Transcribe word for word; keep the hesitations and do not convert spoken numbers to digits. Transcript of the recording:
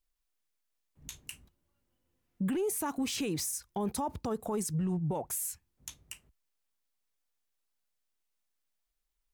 Green circle shapes on top turquoise blue box.